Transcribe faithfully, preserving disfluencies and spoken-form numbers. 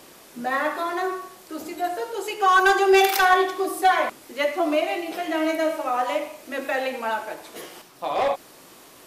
मैं कौन हाँ? तुसी दसो तुसी कौन हो जो मेरे कार च गुस्सा है? जिथों मेरे निकल जाने का सवाल है मैं पहले ही मना कर चुकी। हाँ